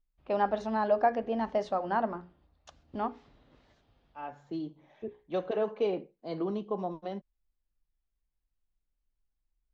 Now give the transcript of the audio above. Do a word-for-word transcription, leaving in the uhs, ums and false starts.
que una persona loca que tiene acceso a un arma, ¿no? Así. Yo creo que el único momento